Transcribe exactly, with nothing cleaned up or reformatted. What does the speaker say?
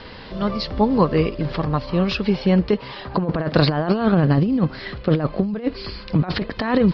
No dispongo de información suficiente como para trasladarla al granadino, pues la cumbre va a afectar en